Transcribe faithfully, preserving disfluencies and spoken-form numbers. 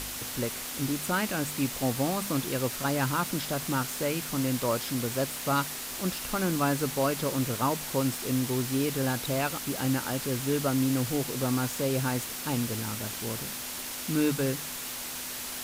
Blick in die Zeit, als die Provence und ihre freie Hafenstadt Marseille von den Deutschen besetzt war und tonnenweise Beute und Raubkunst im Gosier de la Terre, wie eine alte Silbermine hoch über Marseille heißt, eingelagert wurde. Möbel,